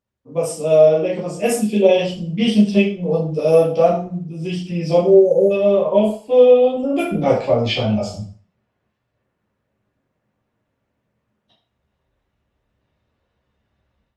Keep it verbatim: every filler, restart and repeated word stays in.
was äh, leckeres essen vielleicht, ein Bierchen trinken und äh, dann sich die Sonne äh, auf äh, den Rücken halt quasi scheinen lassen.